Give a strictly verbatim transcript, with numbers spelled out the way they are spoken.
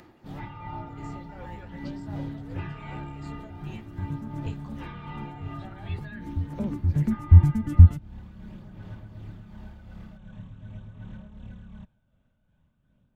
de ser todavía rechazado, porque eso también es como